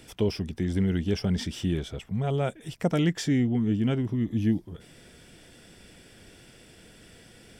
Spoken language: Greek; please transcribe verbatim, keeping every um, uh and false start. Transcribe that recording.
αυτό σου και τις δημιουργίες σου ανησυχίες, ας πούμε, αλλά έχει καταλήξει United